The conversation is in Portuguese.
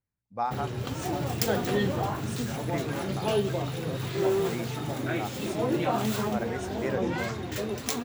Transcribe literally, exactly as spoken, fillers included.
barra para receber ajuda.